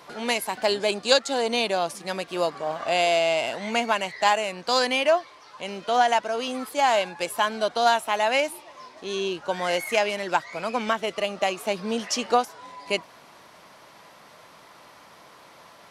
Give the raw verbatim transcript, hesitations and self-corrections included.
Un mes, hasta el veintiocho de enero, si no me equivoco. Eh, un mes van a estar en todo enero, en toda la provincia, empezando todas a la vez y, como decía bien el Vasco, ¿no? Con más de treinta y seis mil chicos